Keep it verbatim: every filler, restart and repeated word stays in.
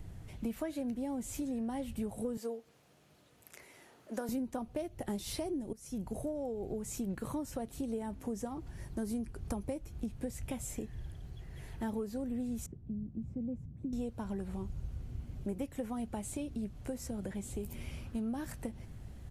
Des fois, j'aime bien aussi l'image du roseau. Dans une tempête, un chêne, aussi gros, aussi grand soit-il et imposant, dans une tempête, il peut se casser. Un roseau, lui, il, il se laisse plier par le vent. Mais dès que le vent est passé, il peut se redresser. Et Marthe,